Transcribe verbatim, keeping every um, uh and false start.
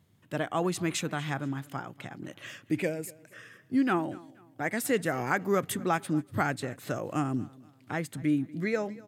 that I always make sure that I have in my file cabinet. Because, you know, like I said, y'all, I grew up two blocks from the project, so um, I used to be real